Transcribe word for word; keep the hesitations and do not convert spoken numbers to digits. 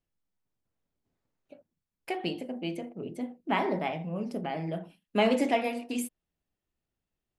Capito, capito, capito. Bello, dai, molto bello. Ma invece tra gli artisti